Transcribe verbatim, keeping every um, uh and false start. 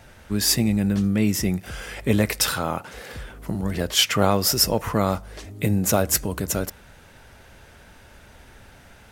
He was singing an amazing Elektra from Richard Strauss's opera in Salzburg at Salzburg.